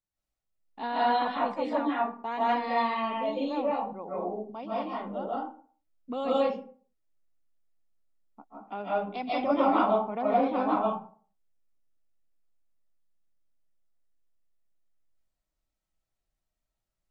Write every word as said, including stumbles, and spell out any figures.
À, học thì không học, toàn là đi phải không, rủ mấy thằng nữa bơi. Ừ, em có trốn học không, hồi đó em trốn học không?